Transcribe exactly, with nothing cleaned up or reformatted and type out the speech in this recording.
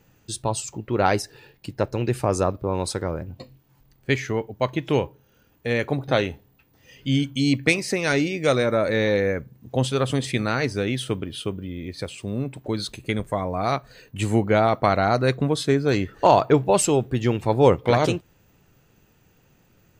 espaços culturais que tá tão defasado pela nossa galera. Fechou. O Paquito, é, como que tá aí? E, e pensem aí, galera, é, considerações finais aí sobre, sobre esse assunto, coisas que queiram falar, divulgar a parada, é com vocês aí. Ó, eu posso pedir um favor? Claro. Pra quem